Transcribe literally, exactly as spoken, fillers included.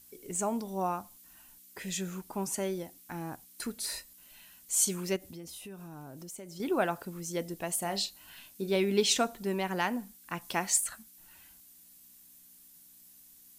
endroits que je vous conseille à toutes, si vous êtes bien sûr de cette ville ou alors que vous y êtes de passage. Il y a eu l'échoppe de Merlan à Castres.